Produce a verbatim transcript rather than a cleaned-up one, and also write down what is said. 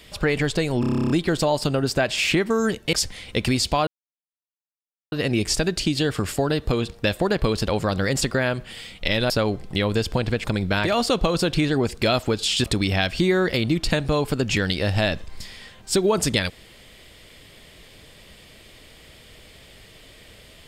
It's pretty interesting. Leakers also noticed that Shiver X, it can be spotted in the extended teaser for Fortnite post that Fortnite posted over on their Instagram, and uh, so you know this point of interest coming back. They also posted a teaser with Guff, which do we have here a new tempo for the journey ahead. So once again,